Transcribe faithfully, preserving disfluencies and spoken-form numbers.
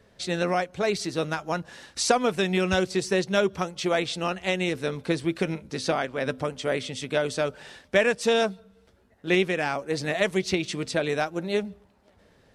in the right places on that one. Some of them you'll notice there's no punctuation on any of them because we couldn't decide where the punctuation should go. So better to leave it out, isn't it? Every teacher would tell you that, wouldn't you?